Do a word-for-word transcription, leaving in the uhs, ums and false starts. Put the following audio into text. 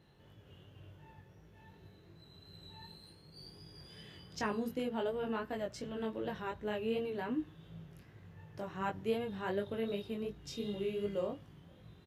চামচ দিয়ে ভালোভাবে মাখা যাচ্ছিল না বলে হাত লাগিয়ে নিলাম। তো হাত দিয়ে আমি ভালো করে মেখে নিচ্ছি মুড়িগুলো।